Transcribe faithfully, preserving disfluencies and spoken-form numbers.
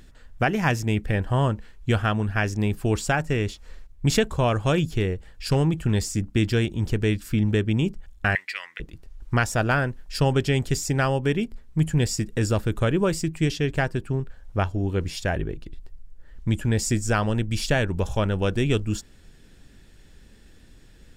ولی هزینه پنهان یا همون هزینه فرصتش میشه کارهایی که شما میتونستید به جای اینکه برید فیلم ببینید انجام بدید. مثلا شما به جای اینکه سینما برید میتونستید اضافه کاری وایسید توی شرکتتون و حقوق بیشتری بگیرید. میتونستید زمان بیشتری رو با خانواده یا دوست